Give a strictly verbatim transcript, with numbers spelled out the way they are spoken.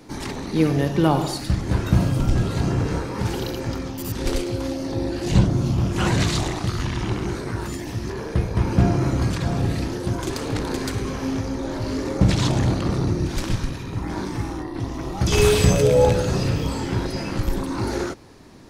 Unit lost.